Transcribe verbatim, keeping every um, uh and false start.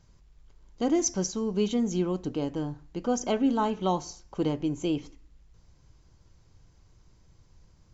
Let us pursue Vision Zero together, because every life lost could have been saved.